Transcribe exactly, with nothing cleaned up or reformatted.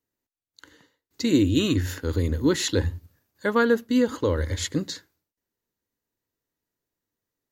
Tí íomh a réine uaisle, ar bhaileh bíochlár a eiscint.